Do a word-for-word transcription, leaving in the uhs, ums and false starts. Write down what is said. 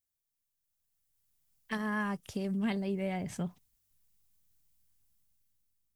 Ah, qué mala idea eso.